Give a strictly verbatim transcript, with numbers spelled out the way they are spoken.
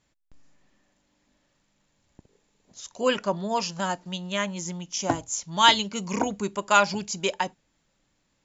сколько можно от меня не замечать маленькой группой покажу тебе опять